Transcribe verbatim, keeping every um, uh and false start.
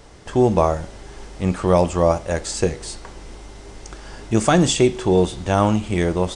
toolbar in CorelDRAW X six. You'll find the shape tools down here. They'll